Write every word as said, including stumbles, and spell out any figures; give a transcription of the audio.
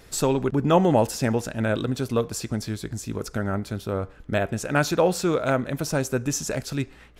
solo with, with normal multisamples, and uh, let me just load the sequence here so you can see what's going on in terms of madness. And I should also um, emphasize that this is actually